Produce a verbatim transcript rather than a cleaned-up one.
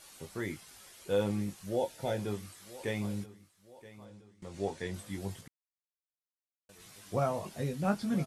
for free. Um, what kind of game, what game, what games do you want to be? Well, I, not too many